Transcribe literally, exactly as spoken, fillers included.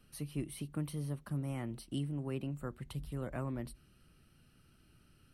Execute sequences of commands, even waiting for a particular element